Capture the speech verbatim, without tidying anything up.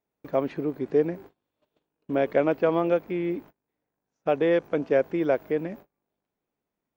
ਕੰਮ ਸ਼ੁਰੂ ਕੀਤੇ ਨੇ। मैं कहना चाहांगा कि साडे पंचायती इलाके ने